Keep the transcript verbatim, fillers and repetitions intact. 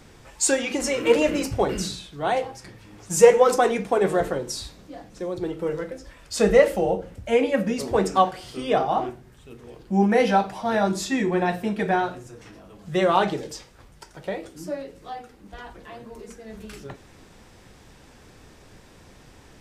So you can see any of these points, right? Z one's my new point of reference. Yeah. Z one's my new point of reference. So therefore, any of these points up here will measure pi on two when I think about their argument. Okay? So like that angle is going to be